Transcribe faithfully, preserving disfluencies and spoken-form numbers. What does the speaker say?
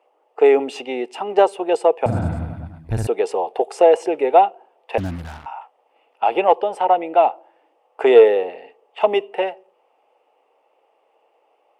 그의 음식이 창자 속에서 변, 뱃속에서 독사의 쓸개가 되느니라. 악인은 어떤 사람인가? 그의 혀 밑에